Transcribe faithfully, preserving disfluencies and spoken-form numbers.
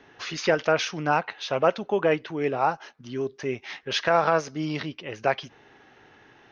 Ofizialtasunak salbatuko gaituela diote, euskaraz bihirik ez dakit.